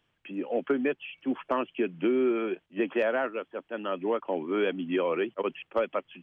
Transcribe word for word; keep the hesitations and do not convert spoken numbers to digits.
Puis on peut mettre tout, je pense qu'il y a deux éclairages à certains endroits qu'on veut améliorer. Ça va-tu faire partie du